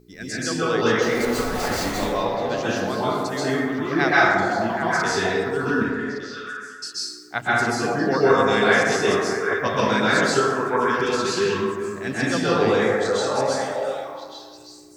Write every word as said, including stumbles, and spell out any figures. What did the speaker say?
The N C double A Chamber Division one and two would have to be compensated for their duties. After the Supreme Court of the United States upheld the Ninth Circuit Court of Appeals decision, N C double A